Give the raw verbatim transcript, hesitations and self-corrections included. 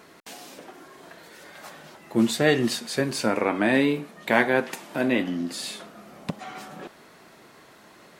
Consells sense remei, caga't en ells.